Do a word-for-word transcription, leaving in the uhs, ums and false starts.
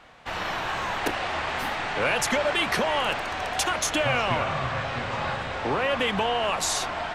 That's going to be caught. Touchdown. Randy Moss.